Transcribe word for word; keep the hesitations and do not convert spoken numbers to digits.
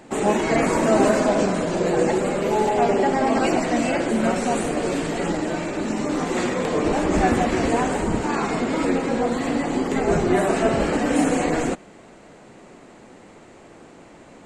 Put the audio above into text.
Por tres todos. Ahorita me van a sostener y no son.